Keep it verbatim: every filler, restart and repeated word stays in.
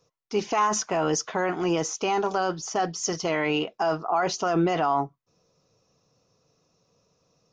Dofasco is currently a stand-alone subsidiary of ArcelorMittal.